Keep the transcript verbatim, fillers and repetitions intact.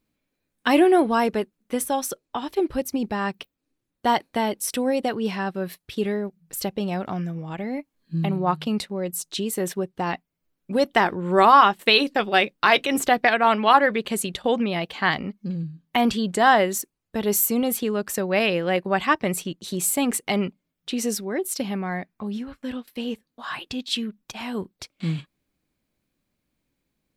I don't know why, but this also often puts me back, that that story that we have of Peter stepping out on the water mm. and walking towards Jesus with that with that raw faith of like, I can step out on water because he told me I can. Mm. And he does, but as soon as he looks away, like what happens? He he sinks, and Jesus' words to him are, oh, you have little faith, why did you doubt? Mm.